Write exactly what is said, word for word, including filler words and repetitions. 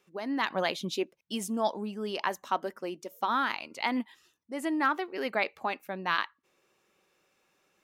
when that relationship is not really as publicly defined. And there's another really great point from that